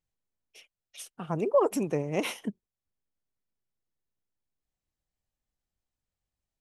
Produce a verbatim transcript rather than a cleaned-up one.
아닌 것 같은데.